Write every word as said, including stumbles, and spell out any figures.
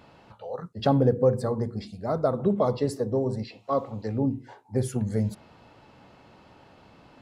Deci ambele părți au de câștigat, dar după aceste douăzeci și patru de luni de subvenții